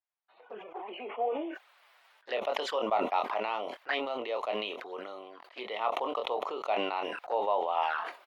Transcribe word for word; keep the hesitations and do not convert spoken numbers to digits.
และประชาชนบ้านปากพนังในเมืองเดียวกันนี่ผู้หนึ่งที่ได้รับผลกระทบคือกันนั้นก็ว่าว่า